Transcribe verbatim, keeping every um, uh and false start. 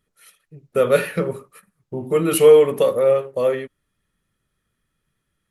تمام. وكل شويه يقول له ط- آه، طيب.